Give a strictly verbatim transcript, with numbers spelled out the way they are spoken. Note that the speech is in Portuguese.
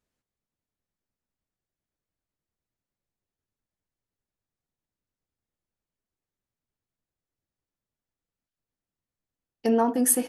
Eu não tenho certeza.